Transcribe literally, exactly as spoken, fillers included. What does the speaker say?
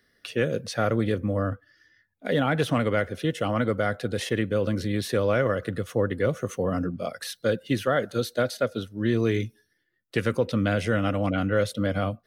kids? How do we give more? You know, I just want to go back to the future. I want to go back to the shitty buildings at U C L A where I could afford to go for four hundred bucks. But he's right. Those, that stuff is really difficult to measure, and I don't want to underestimate how